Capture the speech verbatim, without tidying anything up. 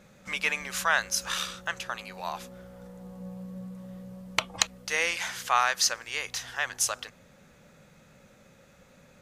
me getting new friends. I'm turning you off. Day five seventy-eight. I haven't slept in...